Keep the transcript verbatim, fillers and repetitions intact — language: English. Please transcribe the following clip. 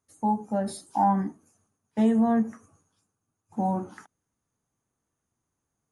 focus on pivot code